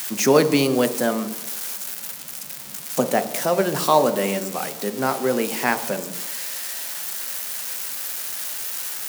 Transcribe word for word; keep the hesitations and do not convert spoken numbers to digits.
enjoyed being with them, but that coveted holiday invite did not really happen